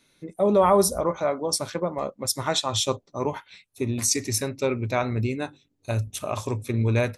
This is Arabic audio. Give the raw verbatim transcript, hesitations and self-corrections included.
او لو عاوز اروح لاجواء صاخبه ما ما اسمحهاش على الشط، اروح في السيتي سنتر بتاع المدينه، أت- اخرج في المولات،